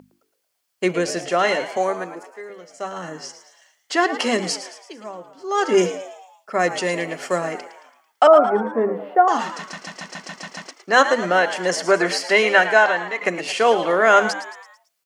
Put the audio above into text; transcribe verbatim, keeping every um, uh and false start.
He was a giant foreman with fearless eyes. "Judkins, you're all bloody!" cried Jane in a fright. "Oh, you've been shot!" "Nothing much, Miss Withersteen. I got a nick in the shoulder. I'm